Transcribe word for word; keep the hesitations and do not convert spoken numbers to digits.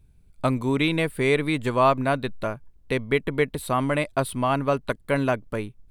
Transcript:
ਅੰਗੂਰੀ ਨੇ ਫੇਰ ਵੀ ਜਵਾਬ ਨਾ ਦਿੱਤਾ ਤੇ ਬਿਟ ਬਿਟ ਸਾਹਮਣੇ ਅਸਮਾਨ ਵੱਲ ਤੱਕਣ ਲੱਗ ਪਈ.